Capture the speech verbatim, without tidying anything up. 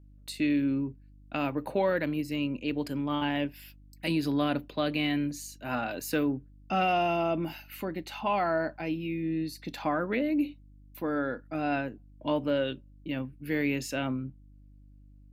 to uh, record. I'm using Ableton Live. I use a lot of plugins. Uh, so um, for guitar, I use Guitar Rig for uh, all the you know various um,